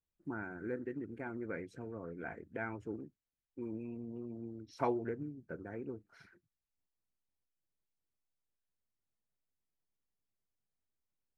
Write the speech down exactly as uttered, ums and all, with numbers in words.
mà lên đến đỉnh cao như vậy sau rồi lại down xuống um, sâu đến tận đáy luôn.